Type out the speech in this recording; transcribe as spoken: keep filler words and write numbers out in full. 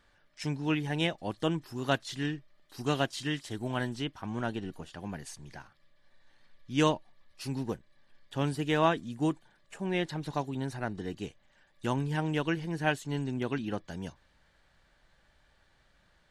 중국을 향해 어떤 부가가치를, 부가가치를 제공하는지 반문하게 될 것이라고 말했습니다. 이어 중국은 전 세계와 이곳 총회에 참석하고 있는 사람들에게 영향력을 행사할 수 있는 능력을 잃었다며